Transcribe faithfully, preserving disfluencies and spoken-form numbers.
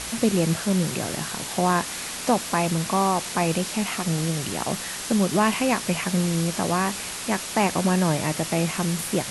ต้องไปเรียนเพิ่มอย่างเดียวเลยค่ะเพราะว่าจบไปมันก็ไปได้แค่ทางนี้อย่างเดียวสมมติว่าถ้าอยากไปทางนี้แต่ว่าอยากแตกออกมาหน่อยอาจจะไปทำเสียง